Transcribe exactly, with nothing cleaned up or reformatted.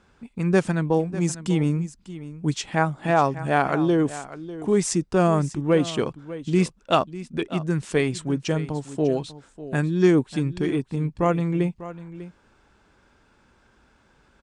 indefinable misgiving, which had held her aloof. Chrissy turned to Rachel, lifted up the hidden face with gentle force, and looked into it imploringly.